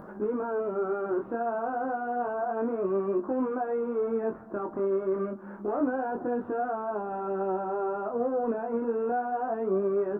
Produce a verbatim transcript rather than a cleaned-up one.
لمن شاء منكم أن يستقيم وما تشاءون إلا أن